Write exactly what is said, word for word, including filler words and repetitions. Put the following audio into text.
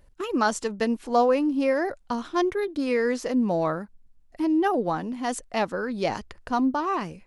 I must have been flowing here a hundred years and more, and no one has ever yet come by."